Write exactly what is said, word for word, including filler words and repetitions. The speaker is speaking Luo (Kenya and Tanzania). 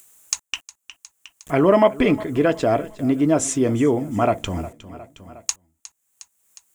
Aluora ma pink gi rachar nigi nyasiem yo maratong'.